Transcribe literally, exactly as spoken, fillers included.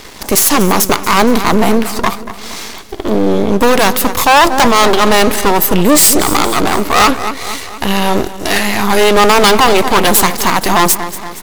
tillsammans med andra människor. Mm, både att få prata med andra människor och få lyssna med andra människor. Uh, jag har ju någon annan gång i podden sagt här att jag har en